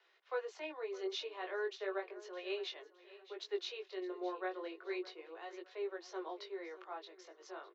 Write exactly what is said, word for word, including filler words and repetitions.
For the same reason she had urged their reconciliation, which the chieftain the more readily agreed to, as it favored some ulterior projects of his own.